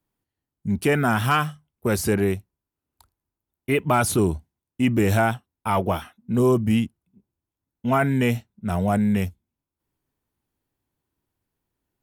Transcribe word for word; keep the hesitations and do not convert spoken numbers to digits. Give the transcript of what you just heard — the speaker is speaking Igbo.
nke na ha kwesịrị ịkpaso ibe ha agwa n'obi nwanne na nwanne.